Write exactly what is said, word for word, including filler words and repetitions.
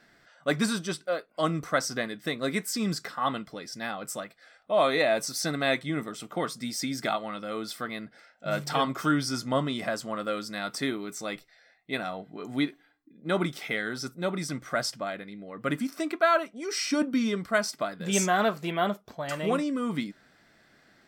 Like, this is just an unprecedented thing. Like, it seems commonplace now. It's like, oh, yeah, it's a cinematic universe. Of course, D C's got one of those. Friggin' uh, Tom Cruise's Mummy has one of those now, too. It's like, you know, we nobody cares. Nobody's impressed by it anymore. But if you think about it, you should be impressed by this. The amount of, the amount of planning... twenty movies.